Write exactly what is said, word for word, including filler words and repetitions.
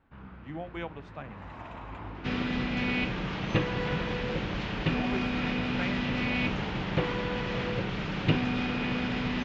You won't be able to stand.